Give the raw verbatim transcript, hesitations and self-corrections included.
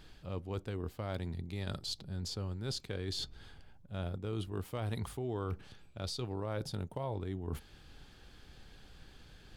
of what they were fighting against. And so in this case, uh, those were fighting for uh, civil rights and equality were